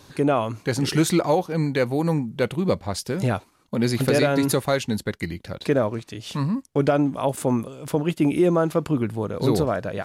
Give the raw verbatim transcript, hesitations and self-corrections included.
Genau. Dessen Schlüssel auch in der Wohnung da drüber passte. Ja. Und er sich und versehentlich dann, zur Falschen ins Bett gelegt hat. Genau, richtig. Mhm. Und dann auch vom, vom richtigen Ehemann verprügelt wurde so. Und so weiter, ja.